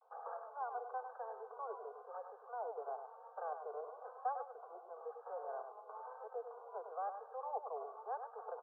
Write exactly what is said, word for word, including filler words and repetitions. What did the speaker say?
Американская рисует Тимоти Снайдера про пирамиду стала секретным бестселлером. Это книга двадцать уроков, як ты